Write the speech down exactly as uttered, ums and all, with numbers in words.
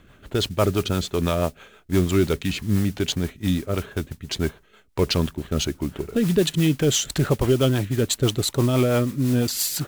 też bardzo często nawiązuje do jakichś mitycznych i archetypicznych początków naszej kultury. No i widać w niej też, w tych opowiadaniach widać też doskonale